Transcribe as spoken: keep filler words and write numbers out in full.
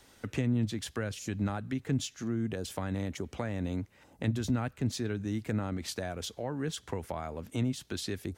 Opinions expressed should not be construed as financial planning and does not consider the economic status or risk profile of any specific